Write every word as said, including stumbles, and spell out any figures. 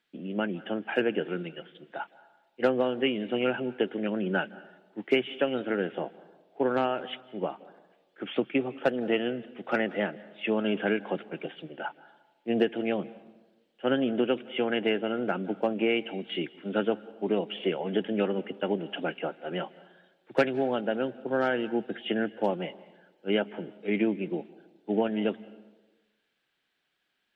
이만 이천팔백여덟 명이었습니다. 이런 가운데 윤석열 한국 대통령은 이날 국회 시정연설을 해서 코로나십구가 급속히 확산되는 북한에 대한 지원 의사를 거듭 밝혔습니다. 윤 대통령은 저는 인도적 지원에 대해서는 남북관계의 정치, 군사적 고려 없이 언제든 열어놓겠다고 누차 밝혀왔다며 북한이 호응한다면 코로나십구 백신을 포함해 의약품, 의료기구, 보건인력